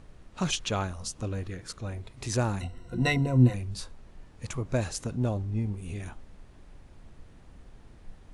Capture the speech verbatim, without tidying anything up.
"Hush, Giles," the lady exclaimed. "It is I, but name no names. It were best that none knew me here."